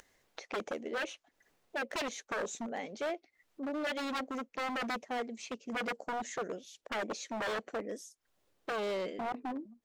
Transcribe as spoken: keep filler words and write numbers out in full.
tüketebilir. E, karışık olsun bence. Bunları yine gruplarına detaylı bir şekilde de konuşuruz. Paylaşımda yaparız. E,